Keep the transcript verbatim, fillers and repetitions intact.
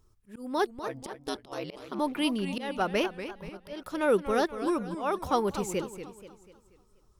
ৰুমত পৰ্যাপ্ত টয়লেট সামগ্ৰী নিদিয়াৰ বাবে হোটেলখনৰ ওপৰত মোৰ বৰ খং উঠিছিল।